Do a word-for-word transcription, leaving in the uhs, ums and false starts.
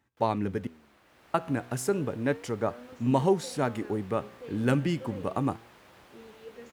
ꯄꯥꯝꯂꯕꯗꯤ ꯅꯍꯥꯛꯅ ꯑꯁꯪꯕ ꯅꯠꯇ꯭ꯔꯒ ꯃꯍꯧꯁꯥꯒꯤ ꯑꯣꯏꯕ ꯂꯝꯕꯤꯒꯨꯝꯕ ꯑꯃ